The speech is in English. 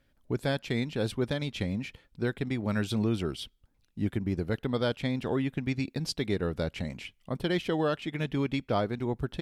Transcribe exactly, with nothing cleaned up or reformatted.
With that change, as with any change, there can be winners and losers. You can be the victim of that change, or you can be the instigator of that change. On today's show, we're actually going to do a deep dive into a particular